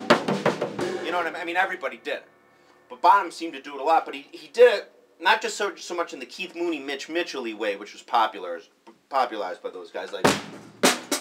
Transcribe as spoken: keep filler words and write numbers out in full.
You know what I mean? I mean, everybody did it. But Bonham seemed to do it a lot. But he, he did it not just so, so much in the Keith Mooney, Mitch Mitchell-y way, which was popular, popularized by those guys like...